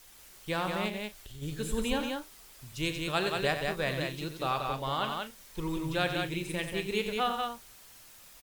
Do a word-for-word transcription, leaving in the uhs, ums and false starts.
क्या मैं ठीक सुनेआ जे कल डेथ वैली च तापमान तरुंजा डिग्री सेंटीग्रेड हा?